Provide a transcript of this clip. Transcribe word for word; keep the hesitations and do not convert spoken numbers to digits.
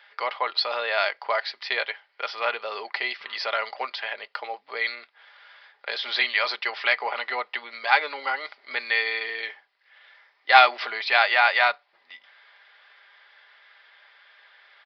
godt hold, så havde jeg kunne acceptere det. Altså, så havde det været okay, fordi så er der jo en grund til, at han ikke kommer på banen. Og jeg synes egentlig også, at Joe Flacco, han har gjort det udmærket nogle gange, men øh, jeg er uforløst. Jeg, jeg, jeg